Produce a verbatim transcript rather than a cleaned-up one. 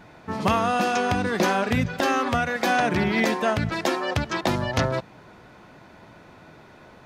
Margarita, Margarita.